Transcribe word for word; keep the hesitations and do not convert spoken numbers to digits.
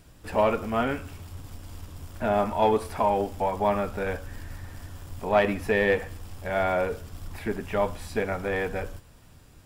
tight at the moment. Um, I was told by one of the, the ladies there uh, through the jobs centre there that